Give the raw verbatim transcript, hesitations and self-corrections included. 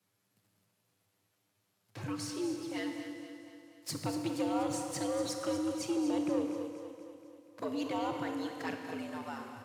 Prosím tě, co pak by dělal s celou sklenicí medu, povídala paní Karklinová.